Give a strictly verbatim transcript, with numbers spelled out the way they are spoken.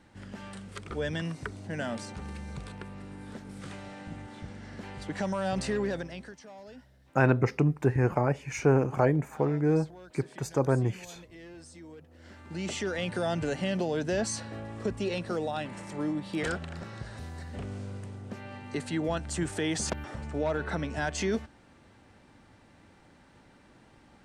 women, who knows. So we come around here, we have an anchor trolley. Eine bestimmte hierarchische Reihenfolge gibt es dabei nicht. Leash your anchor onto the handle or this, put the anchor line through here. If you want to face the water coming at you,